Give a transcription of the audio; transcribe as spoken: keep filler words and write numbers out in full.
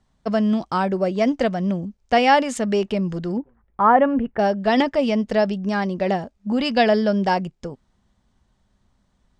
ವನ್ನು ಆಡುವ ಯಂತ್ರವನ್ನು ತಯಾರಿಸಬೇಕೆಂಬುದು ಆರಂಭಿಕ ಗಣಕಯಂತ್ರ ವಿಜ್ಞಾನಿಗಳ ಗುರಿಗಳಲ್ಲೊಂದಾಗಿತ್ತು.